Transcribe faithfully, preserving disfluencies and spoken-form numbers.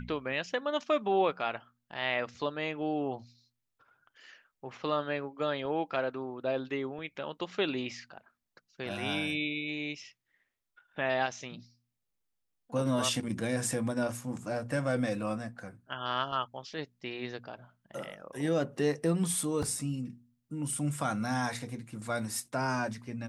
Muito bem. A semana foi boa, cara. É, o Flamengo, o Flamengo ganhou, cara, do da L D U, então eu tô feliz, cara. Tô Ah, feliz. É, assim, o quando o nosso time Flamengo. ganha, a semana fu- até vai melhor, né, cara? Ah, com certeza, cara. É, Eu o- até, eu não sou assim, não sou um fanático, aquele que vai no estádio, aquele